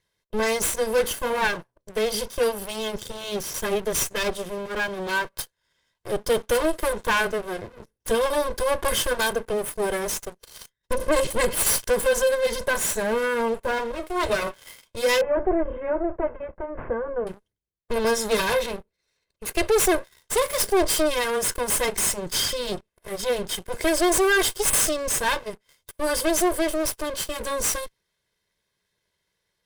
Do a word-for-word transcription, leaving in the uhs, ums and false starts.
Mas eu vou te falar, desde que eu vim aqui, sair da cidade e vim morar no mato, eu tô tão encantada, velho. Tão, tão apaixonada pela floresta. Tô fazendo meditação, tá muito legal. E aí outro dia eu me peguei pensando em umas viagens. E fiquei pensando, será que as plantinhas elas conseguem sentir a gente? Porque às vezes eu acho que sim, sabe? Tipo, às vezes eu vejo umas plantinhas dançando.